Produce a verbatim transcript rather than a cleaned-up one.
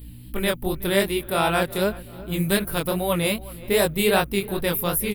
अपने पुत्तरै दी कारा च इंधन खतम होने ते अद्धी राती कुतै फसी